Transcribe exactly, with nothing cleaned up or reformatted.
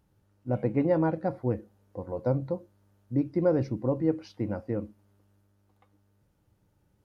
La pequeña marca fue, por lo tanto, víctima de su propia obstinación.